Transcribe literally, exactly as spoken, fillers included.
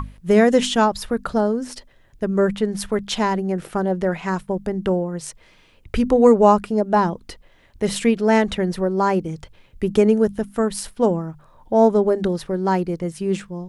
There the shops were closed. The merchants were chatting in front of their half-open doors. People were walking about. The street lanterns were lighted. Beginning with the first floor, all the windows were lighted as usual.